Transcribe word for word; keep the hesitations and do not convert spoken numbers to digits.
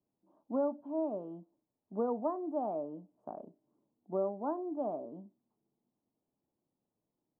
will pay, will one day, sorry, will one day